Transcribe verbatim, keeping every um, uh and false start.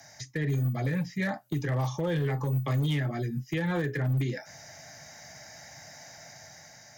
magisterio en Valencia y trabajó en la Compañía Valenciana de Tranvías.